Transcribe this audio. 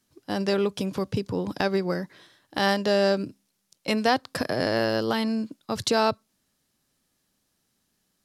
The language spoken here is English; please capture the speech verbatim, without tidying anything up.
and they're looking for people everywhere. And um, in that uh, line of job,